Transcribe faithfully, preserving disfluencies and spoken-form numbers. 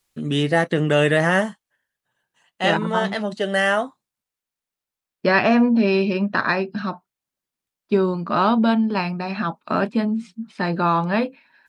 Chuẩn bị ra trường đời rồi ha? Dạ Em, ơ, vâng. em học trường nào? Dạ em thì hiện tại học trường ở bên làng đại học ở trên S Sài Gòn ấy.